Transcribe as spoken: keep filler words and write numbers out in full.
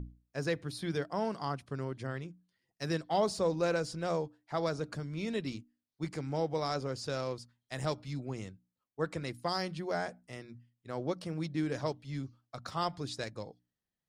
as they pursue their own entrepreneurial journey. And then also let us know how, as a community, we can mobilize ourselves and help you win. Where can they find you at? And, you know, what can we do to help you accomplish that goal?